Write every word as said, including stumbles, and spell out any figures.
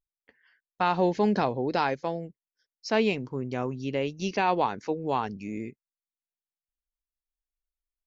八號風球好大風，西營盤有二里依家橫風橫雨